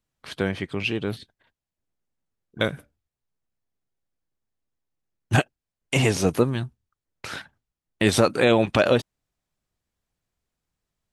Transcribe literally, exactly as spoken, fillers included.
que também ficam giras. É. Exatamente. Exato. É um, pa-